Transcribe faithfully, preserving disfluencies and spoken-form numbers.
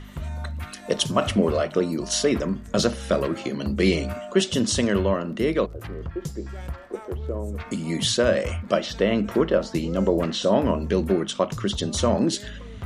it's much more likely you'll see them as a fellow human being. Christian singer Lauren Daigle has made history with her song You Say by staying put as the number one song on Billboard's Hot Christian Songs